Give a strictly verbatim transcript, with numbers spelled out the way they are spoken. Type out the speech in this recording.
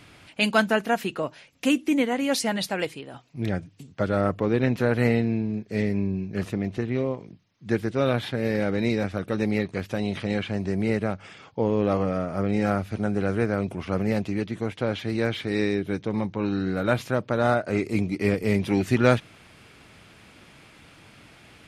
En cuanto al tráfico, ¿qué itinerarios se han establecido? Mira, para poder entrar en, en el cementerio, desde todas las eh, avenidas, Alcalde Mier, Castaña, Ingeniero Sáenz de Miera, o la avenida Fernández Labreda, o incluso la avenida Antibióticos, todas ellas se eh, retoman por la lastra para eh, eh, eh, introducirlas